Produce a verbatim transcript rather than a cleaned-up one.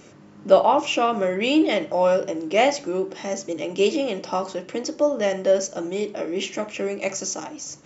the offshore marine and oil and gas group has been engaging in talks with principal lenders amid a restructuring exercise